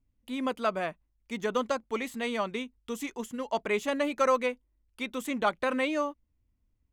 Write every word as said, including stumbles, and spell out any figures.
ਕੀ ਮਤਲਬ ਹੈ ਕਿ ਜਦੋਂ ਤੱਕ ਪੁਲਿਸ ਨਹੀਂ ਆਉਂਦੀ ਤੁਸੀਂ ਉਸ ਨੂੰ ਆਪਰੇਸ਼ਨ ਨਹੀਂ ਕਰੋਗੇ? ਕੀ ਤੁਸੀਂ ਡਾਕਟਰ ਨਹੀਂ ਹੋ?